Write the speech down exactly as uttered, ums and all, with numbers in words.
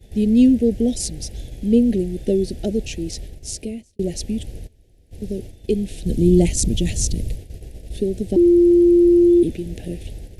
the innumerable blossoms mingling with those of other trees scarcely less beautiful, although infinitely less majestic, filled the Arabian perfume.